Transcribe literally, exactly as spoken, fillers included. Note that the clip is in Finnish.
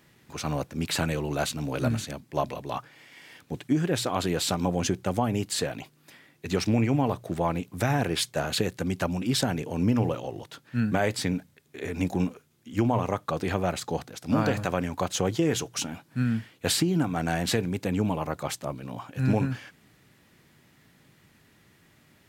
kun sanoo, että miksi hän ei ollut läsnä mun elämässä mm. ja bla bla bla. Mutta yhdessä asiassa mä voin syyttää vain itseäni. Että jos mun jumalakuvaani vääristää se, että mitä mun isäni on minulle ollut. Mm. Mä etsin niin kuin Jumalan rakkautta ihan väärästä kohteesta. Mun Aivan. tehtäväni on katsoa Jeesukseen. Mm. Ja siinä mä näen sen, miten Jumala rakastaa minua. Että mun